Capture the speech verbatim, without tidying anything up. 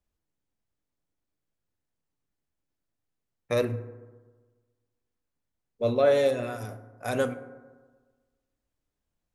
حلو. والله آه، انا